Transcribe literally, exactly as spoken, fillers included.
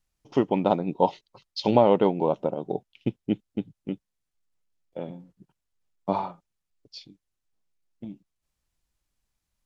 풀 본다는 거 정말 어려운 것 같더라고. 예. 아, 그치. 음,